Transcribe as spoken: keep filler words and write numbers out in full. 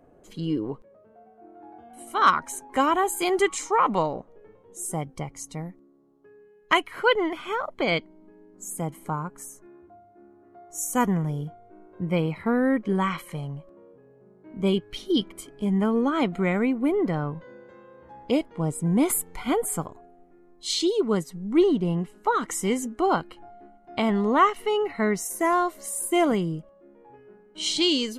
Phew. Fox got us into trouble, said Dexter. I couldn't help it, said Fox. Suddenly, they heard laughing. They peeked in the library window. It was Miss Pencil. She was reading Fox's book and laughing herself silly. She's